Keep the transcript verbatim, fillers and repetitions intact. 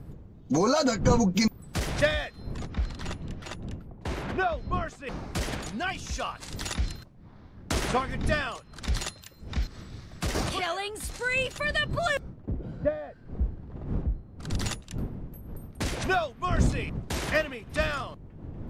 बोला धक्का मुक्की। Dead. No mercy. Nice shot. Target down. Killing spree for the blue. Dead. No mercy. Enemy down.